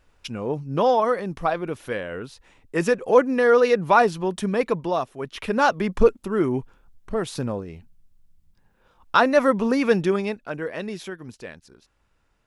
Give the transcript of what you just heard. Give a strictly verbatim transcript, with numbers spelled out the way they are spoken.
nor in private affairs is it ordinarily advisable to make a bluff which cannot be put through personally. I never believe in doing it under any circumstances.